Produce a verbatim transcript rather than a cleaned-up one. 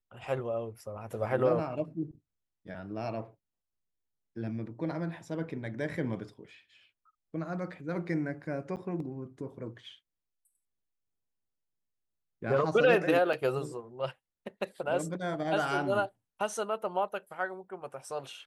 حلوة قوي بصراحة، هتبقى اللي حلوة انا قوي. اعرفه، يعني اللي اعرفه لما بتكون عامل حسابك انك داخل ما بتخشش، تكون عامل حسابك انك هتخرج وما بتخرجش. يعني يا ربنا حصلت لي. يديها لك يا زوز والله. انا حاسس ربنا يبعد حاسس ان عني. انا حاسس ان انا طمعتك في حاجة ممكن ما تحصلش.